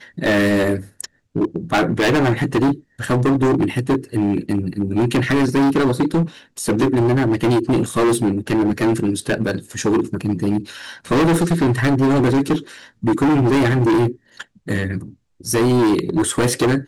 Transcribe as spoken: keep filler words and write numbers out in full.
آه بعيدا عن الحته دي، بخاف برضو من حته ان ان ان ممكن حاجه زي كده بسيطه تسبب لي ان انا مكاني يتنقل خالص من مكان لمكان في المستقبل، في شغل في مكان تاني. فبرضه فتره الامتحان دي وانا بذاكر بيكون زي عندي ايه، آه زي وسواس كده،